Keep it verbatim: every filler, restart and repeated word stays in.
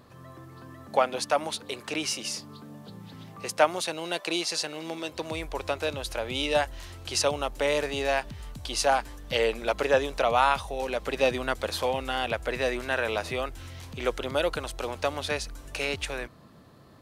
cuando estamos en crisis. Estamos en una crisis, en un momento muy importante de nuestra vida, quizá una pérdida, quizá en la pérdida de un trabajo, la pérdida de una persona, la pérdida de una relación, y lo primero que nos preguntamos es, ¿qué he hecho de mí?